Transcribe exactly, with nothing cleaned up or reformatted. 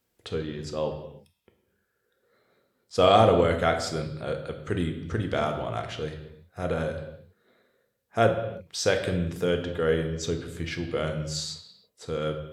two years old. So I had a work accident, a, a pretty pretty bad one actually. Had a had second, third degree and superficial burns to